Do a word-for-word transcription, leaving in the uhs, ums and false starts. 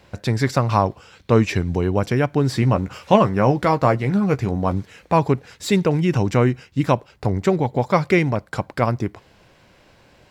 正式生效，對傳媒或者一般市民可能有較大影響嘅條文，包括煽動意圖罪以及同中國國家機密及間諜